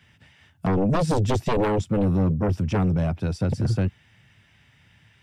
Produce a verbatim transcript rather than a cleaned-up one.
Um, this is just the announcement of the birth of John the Baptist. That's essentially.